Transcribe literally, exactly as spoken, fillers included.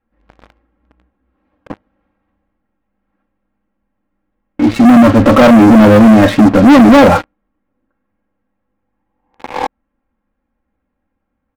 Y si no hemos de tocar ninguna bobina de sintonía ni nada.